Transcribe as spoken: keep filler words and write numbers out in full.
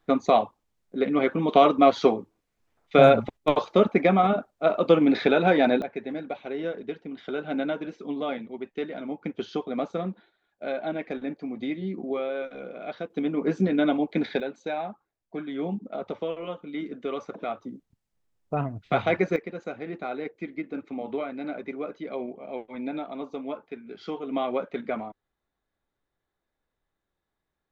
كان صعب لانه هيكون متعارض مع الشغل. ف- فاهم. فاخترت جامعه اقدر من خلالها، يعني الاكاديميه البحريه قدرت من خلالها ان انا ادرس اونلاين، وبالتالي انا ممكن في الشغل مثلا آه، انا كلمت مديري واخدت منه اذن ان انا ممكن خلال ساعه كل يوم اتفرغ للدراسه بتاعتي. فاهمك فاهمك. فحاجه زي كده سهلت عليا كتير جدا في موضوع ان انا ادير وقتي او او ان انا انظم وقت الشغل مع وقت الجامعه.